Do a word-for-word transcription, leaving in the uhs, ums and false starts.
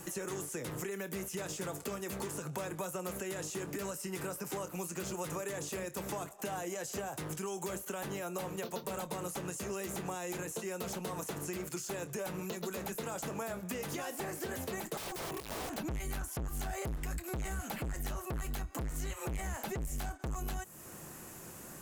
эти русы. Время бить ящеров, кто не в курсах, борьба за настоящее. Бело-синий-красный флаг, музыка животворящая, это факт, а я ща в другой стране. Но мне по барабану, со мной сила и зима и Россия. Наша мама в сердце и в душе, дэм, мне гулять не страшно, мэм, биг. Я здесь респект, меня суд своим как мен. Хотел в майке по зиме, ведь стату, но